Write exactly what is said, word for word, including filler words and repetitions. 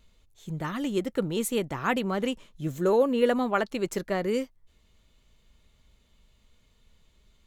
இந்த ஆளு எதுக்கு மீசைய தாடி மாதிரி இவ்ளோ நீளமா வளத்தி வச்சிருக்காரு?